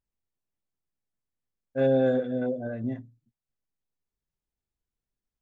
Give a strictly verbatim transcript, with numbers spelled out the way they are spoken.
เออเอออะไรเงี้ย